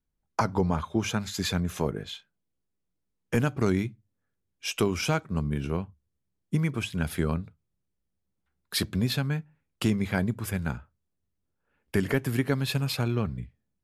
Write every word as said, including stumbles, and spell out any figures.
αγκομαχούσαν στις ανηφόρες. Ένα πρωί, στο Ουσάκ νομίζω, ή μήπως στην Αφιόν, ξυπνήσαμε και η μηχανή πουθενά. Τελικά τη βρήκαμε σε ένα σαλόνι.